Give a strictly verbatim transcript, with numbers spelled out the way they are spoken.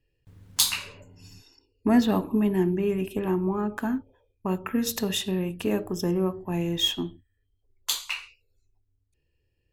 Mwezi wa kumi na mbili kila mwaka Wakristo husherehekea kuzaliwa kwa Yesu.